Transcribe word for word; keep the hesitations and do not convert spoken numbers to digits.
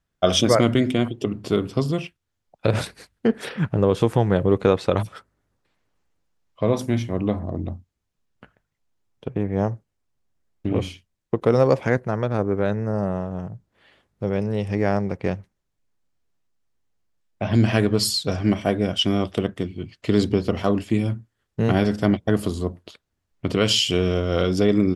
علشان اسمها وبعد- بينك يعني كنت بت... بتهزر؟ انا بشوفهم يعملوا كده بصراحة. خلاص ماشي، هقول لها هقول لها. طيب يا عم. بص، ماشي. فكرنا بقى في حاجات نعملها بما ان بما اني هاجي عندك يعني. اهم حاجه، بس اهم حاجه عشان انا قلت لك ال- الكريسبي اللي بحاول فيها. انا امم عايزك تعمل حاجه في الظبط، ما تبقاش آه، زي